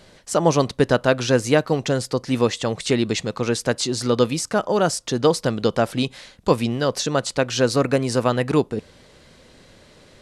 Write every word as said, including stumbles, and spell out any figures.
Samorząd pyta także, z jaką częstotliwością chcielibyśmy korzystać z lodowiska oraz czy dostęp do tafli powinny otrzymać także zorganizowane grupy.